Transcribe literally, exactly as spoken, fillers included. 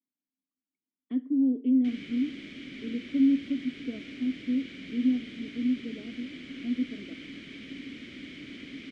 Akuo Énergie est le premier producteur français d'énergie renouvelable indépendant.